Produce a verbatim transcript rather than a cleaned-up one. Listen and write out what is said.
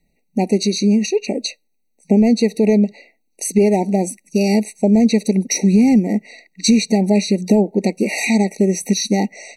na te dzieci nie krzyczeć. W momencie, w którym wzbiera w nas gniew, w momencie, w którym czujemy gdzieś tam właśnie w dołku takie charakterystyczne